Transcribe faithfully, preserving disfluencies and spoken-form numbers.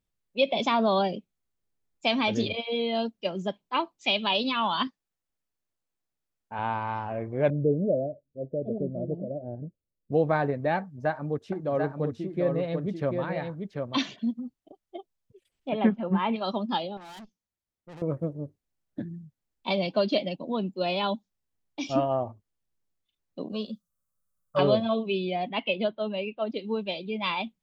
Biết tại sao rồi. Xem hai Tại chị vì ấy ờ, kiểu giật tóc xé váy nhau à? à gần đúng rồi đấy. Ok, Ừ, tôi tôi nói ừ, tôi có đáp án. Vô va liền đáp, dạ một chị đòi được Dạ một quần chị chị kia đòi nên được em quần cứ chị chờ kia mãi nên à. em cứ chờ mãi. thế là thử vãi nhưng mà không thấy mà. Anh thấy câu chuyện này cũng buồn cười không? ờ Thú vị. Cảm ơn ừ ông vì ờ, đã kể cho tôi mấy cái câu chuyện vui vẻ như này.